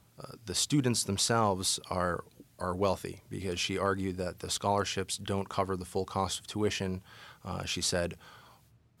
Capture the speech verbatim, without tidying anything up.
uh, the students themselves are are wealthy, because she argued that the scholarships don't cover the full cost of tuition. Uh, she said,